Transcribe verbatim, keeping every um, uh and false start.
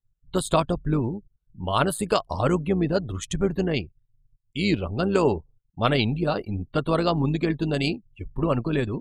కొత్త స్టార్టప్లు మానసిక ఆరోగ్యం మీద దృష్టి పెడుతున్నాయి. ఈ రంగంలో మన ఇండియా ఇంత త్వరగా ముందుకెళ్తుందని ఎప్పుడూ అనుకోలేదు.